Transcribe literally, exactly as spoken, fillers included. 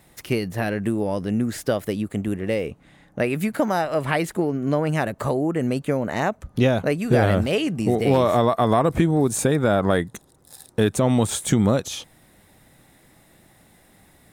kids how to do all the new stuff that you can do today. Like, if you come out of high school knowing how to code and make your own app, yeah, like, you got yeah. it made these well, days. Well, a, a lot of people would say that, like, it's almost too much.